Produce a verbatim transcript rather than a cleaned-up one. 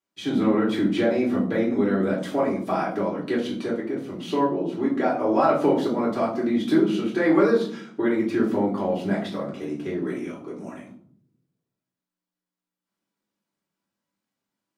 Over to Jenny from Baden, winner of that twenty-five dollar gift certificate from Sorbels. We've got a lot of folks that want to talk to these too, so stay with us. We're going to get to your phone calls next on K D K Radio. Good morning.